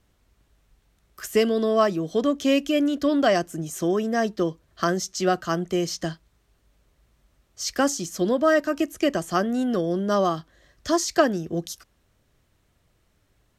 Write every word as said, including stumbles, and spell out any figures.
くせ者はよほど経験に富んだやつにそういないと半七は鑑定した。しかしその場へ駆けつけた三人の女は確かにおきく